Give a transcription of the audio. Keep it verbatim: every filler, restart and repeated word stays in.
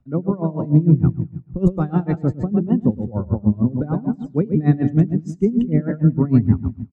and overall immune health. Postbiotics are fundamental for hormonal balance, weight management, skin care, and brain health.